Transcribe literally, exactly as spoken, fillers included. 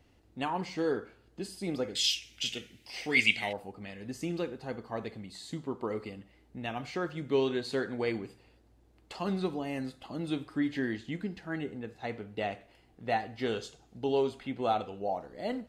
Now, I'm sure this seems like a, just a crazy powerful commander. This seems like the type of card that can be super broken, and that I'm sure if you build it a certain way with tons of lands, tons of creatures, you can turn it into the type of deck that just blows people out of the water. And